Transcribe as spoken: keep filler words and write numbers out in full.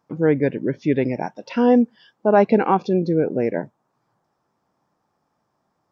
very good at refuting it at the time, but I can often do it later.